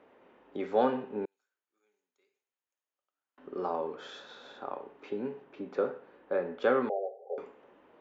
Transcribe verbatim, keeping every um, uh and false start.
Yvonne Ng, Law Shau Ping Peter, and Jeremiah Coy.